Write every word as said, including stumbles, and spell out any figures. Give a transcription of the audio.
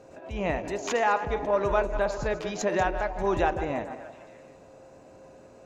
हैं, जिससे आपके फॉलोवर दस से बीस हजार तक हो जाते हैं।